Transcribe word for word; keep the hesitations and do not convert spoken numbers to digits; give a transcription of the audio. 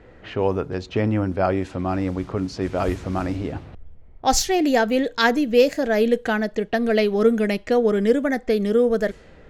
sure that there's genuine value for money, and we couldn't see value for money here. ஆஸ்திரேலியாவில் அதிவேக ரயிலுக்கான திட்டங்களை ஒருங்கிணைக்க ஒரு நிறுவனத்தை நிறுவுவதற்கு